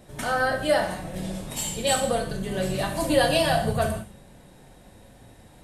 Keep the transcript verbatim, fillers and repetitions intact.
Uh, iya, ini aku baru terjun lagi. Aku bilangnya bukan